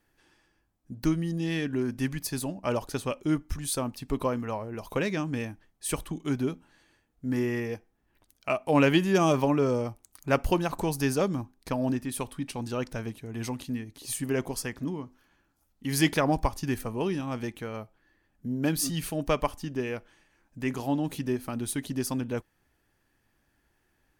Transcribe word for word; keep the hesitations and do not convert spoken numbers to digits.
dominer le début de saison, alors que ce soit eux plus un petit peu quand même leurs leur collègues, hein, mais surtout eux deux. Mais ah, on l'avait dit hein, avant le, la première course des hommes, quand on était sur Twitch en direct avec les gens qui, qui suivaient la course avec nous, ils faisaient clairement partie des favoris, hein, avec, euh, même s'ils ne font pas partie des, des grands noms qui dé, de ceux qui descendaient de la